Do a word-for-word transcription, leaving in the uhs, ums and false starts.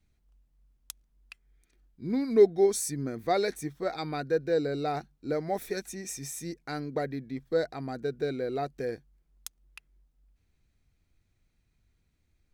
Nu nogo si me valeti ƒe amadede le la le mɔfiati si si aŋgbaɖiɖi ƒe amadede le la te.